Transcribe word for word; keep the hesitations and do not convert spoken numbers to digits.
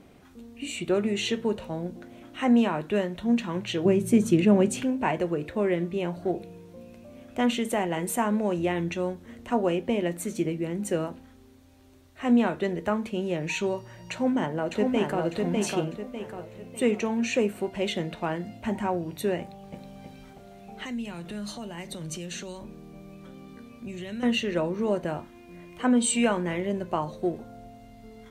与许多律师不同，汉密尔顿通常只为自己认为清白的委托人辩护，但是在兰萨莫一案中，他违背了自己的原则。汉密尔顿的当庭演说充满了对被告的同情，最终说服陪审团判他无罪。汉密尔顿后来总结说，女人们是柔弱的，她们需要男人的保护。